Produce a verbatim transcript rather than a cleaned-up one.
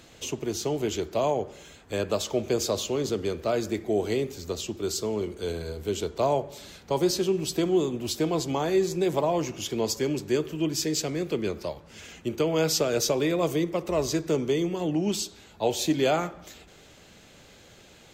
Supressão vegetal, é, das compensações ambientais decorrentes da supressão é, vegetal, talvez seja um dos, temas, um dos temas mais nevrálgicos que nós temos dentro do licenciamento ambiental. Então, essa, essa lei ela vem para trazer também uma luz, auxiliar